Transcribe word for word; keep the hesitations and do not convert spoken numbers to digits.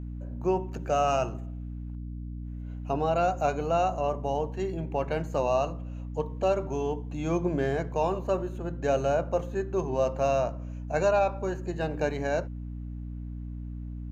गुप्त काल। हमारा अगला और बहुत ही इम्पोर्टेंट सवाल, उत्तर गुप्त युग में कौन सा विश्वविद्यालय प्रसिद्ध हुआ था? अगर आपको इसकी जानकारी है